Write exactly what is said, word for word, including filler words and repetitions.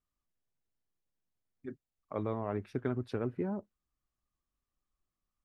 الله ينور عليك. الشركه اللي انا كنت شغال فيها